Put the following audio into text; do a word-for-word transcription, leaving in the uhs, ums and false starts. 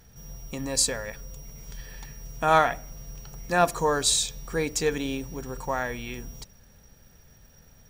in this area. All right. Now, of course, creativity would require you